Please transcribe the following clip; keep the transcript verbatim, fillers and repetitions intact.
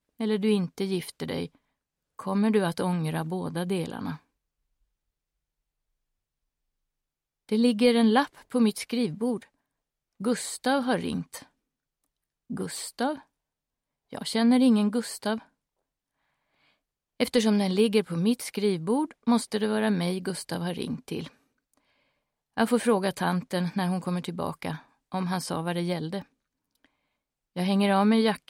eller du inte gifter dig, kommer du att ångra båda delarna. Det ligger en lapp på mitt skrivbord. Gustav har ringt. Gustav? Jag känner ingen Gustav. Eftersom den ligger på mitt skrivbord måste det vara mig Gustav har ringt till. Jag får fråga tanten när hon kommer tillbaka om han sa vad det gällde. Jag hänger av mig jackan